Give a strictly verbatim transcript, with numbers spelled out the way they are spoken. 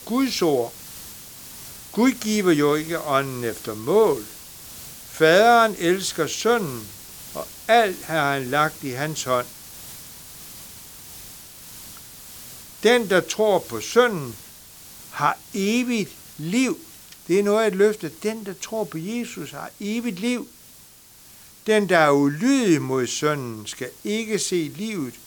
Guds ord. Gud giver jo ikke ånden efter mål. Faderen elsker sønnen, og alt har han lagt i hans hånd. Den, der tror på sønnen, har evigt liv. Det er noget af et løfte. Den, der tror på Jesus, har evigt liv. Den, der er ulydig mod sønnen, skal ikke se livet,